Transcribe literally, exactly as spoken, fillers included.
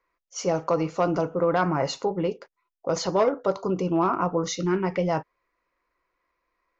Si el codi font del programa és públic, qualsevol pot continuar evolucionant aquella app.